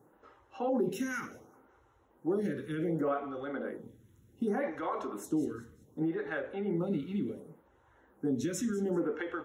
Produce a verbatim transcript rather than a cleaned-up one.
Holy cow! Where had Evan gotten the lemonade? He hadn't gone to the store, and he didn't have any money anyway. Then Jesse remembered the paper